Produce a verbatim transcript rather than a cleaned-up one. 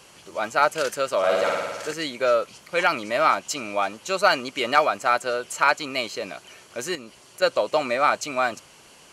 晚刹车的车手来讲，这是一个会让你没办法进弯。就算你比人家晚刹车插进内线了，可是这抖动没办法进弯